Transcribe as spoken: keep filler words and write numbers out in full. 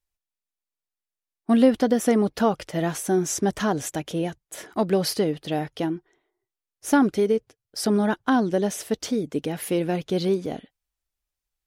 Hon lutade sig mot takterrassens metallstaket och blåste ut röken, samtidigt som några alldeles för tidiga fyrverkerier